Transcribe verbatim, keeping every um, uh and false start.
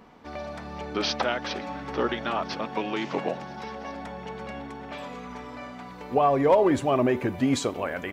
This taxi, thirty knots, unbelievable. While you always want to make a decent landing,